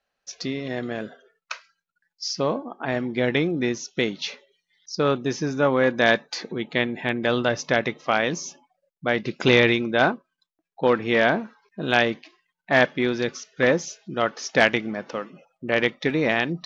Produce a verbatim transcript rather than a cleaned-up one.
H T M L. So I am getting this page. So this is the way that we can handle the static files by declaring the code here, like app use express dot static method, directory and